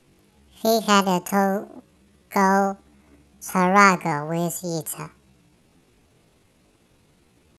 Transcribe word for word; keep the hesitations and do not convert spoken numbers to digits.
He had to go struggle with it.